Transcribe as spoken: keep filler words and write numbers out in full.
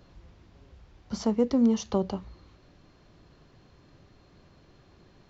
посоветуй мне что то